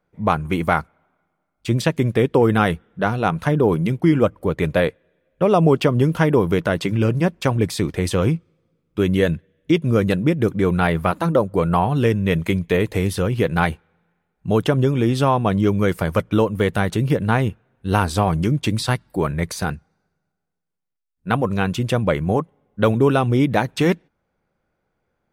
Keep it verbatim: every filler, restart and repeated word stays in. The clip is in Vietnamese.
bản vị vàng. Chính sách kinh tế tồi này đã làm thay đổi những quy luật của tiền tệ. Đó là một trong những thay đổi về tài chính lớn nhất trong lịch sử thế giới. Tuy nhiên, ít người nhận biết được điều này và tác động của nó lên nền kinh tế thế giới hiện nay. Một trong những lý do mà nhiều người phải vật lộn về tài chính hiện nay là do những chính sách của Nixon. Năm một nghìn chín trăm bảy mươi mốt, đồng đô la Mỹ đã chết.